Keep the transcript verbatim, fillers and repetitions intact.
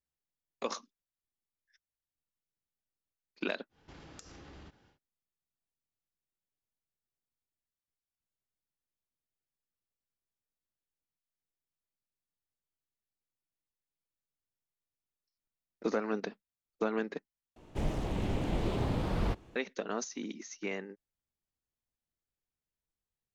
Ojo, claro. Totalmente, totalmente. Esto, ¿no? Si, si en,